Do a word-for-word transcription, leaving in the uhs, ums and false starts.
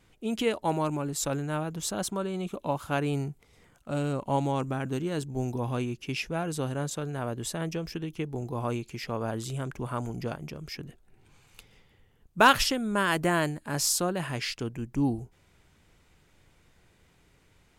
این که آمار مال سال نود و سه است مال اینه که آخرین آمار برداری از بنگاه‌های کشور ظاهرا سال نود و سه انجام شده که بنگاه‌های کشاورزی هم تو همونجا انجام شده. بخش معدن از سال هشتاد و دو